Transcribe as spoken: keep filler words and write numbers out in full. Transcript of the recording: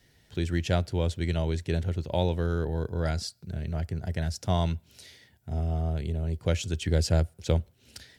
please reach out to us. We can always get in touch with Oliver or or ask, uh, you know, I can I can ask Tom, uh, you know, any questions that you guys have. So